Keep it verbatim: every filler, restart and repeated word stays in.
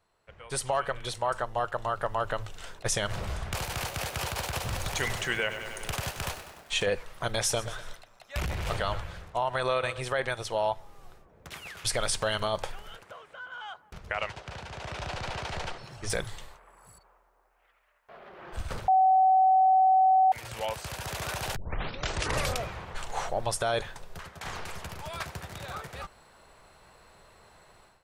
Just mark him, just mark him, mark him, mark him, mark him. I see him. Two, two there. Shit, I missed him. Okay, oh, I'm reloading. He's right behind this wall. I'm just gonna spray him up. Got him. He's dead. These walls. Almost died.